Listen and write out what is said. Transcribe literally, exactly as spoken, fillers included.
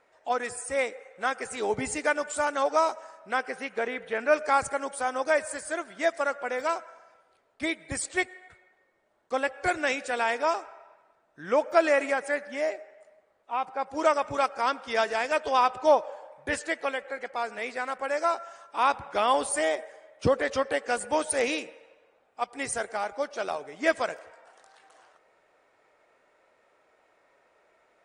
और इससे ना किसी ओबीसी का नुकसान होगा, ना किसी गरीब जनरल कास्ट का नुकसान होगा। इससे सिर्फ यह फर्क पड़ेगा कि डिस्ट्रिक्ट कलेक्टर नहीं चलाएगा, लोकल एरिया से ये आपका पूरा का पूरा काम किया जाएगा। तो आपको डिस्ट्रिक्ट कलेक्टर के पास नहीं जाना पड़ेगा, आप गांव से, छोटे छोटे कस्बों से ही अपनी सरकार को चलाओगे। ये फर्क है।